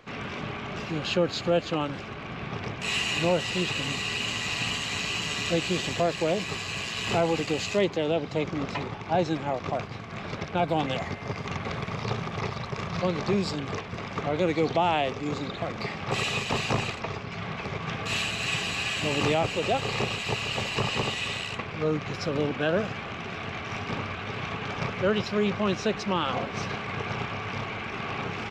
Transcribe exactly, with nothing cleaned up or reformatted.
Do a short stretch on North Houston, Lake Houston Parkway. If I were to go straight there, that would take me to Eisenhower Park. Not going there. Going to Dusen, or I gotta go by Dusen Park. Over the aqueduct. Road gets a little better. thirty-three point six miles.